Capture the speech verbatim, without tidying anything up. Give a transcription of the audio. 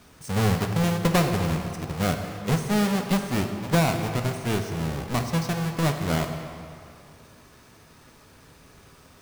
そのドキュメント番組なんですけども、エスエヌエス がもたらすその、まあ、ソーシャルネットワークが